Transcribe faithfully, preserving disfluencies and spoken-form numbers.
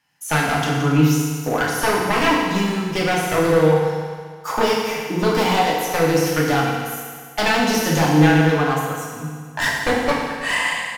sign up to briefs for. So why don't you give us a little quick look ahead at SCOTUS for Dummies? And I'm just a dummy, not everyone else listening.